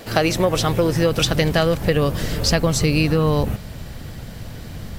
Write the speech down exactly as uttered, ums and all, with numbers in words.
Jihadismo, pues han producido otros atentados, pero se ha conseguido